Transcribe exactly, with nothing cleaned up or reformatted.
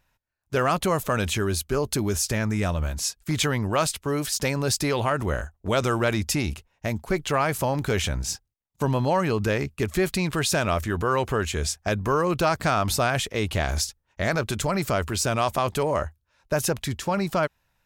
Their outdoor furniture is built to withstand the elements, featuring rust-proof stainless steel hardware, weather-ready teak, and quick-dry foam cushions. For Memorial Day, get fifteen percent off your Burrow purchase at burrow.com slash ACAST and up to twenty-five percent off outdoor. That's up to twenty-five percent.